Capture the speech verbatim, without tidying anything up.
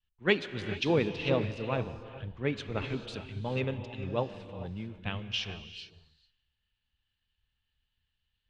Great was the joy that hailed his arrival, and great were the hopes of emolument and wealth from the new-found shores.